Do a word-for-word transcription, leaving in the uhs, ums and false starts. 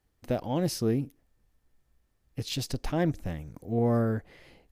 that honestly, it's just a time thing, or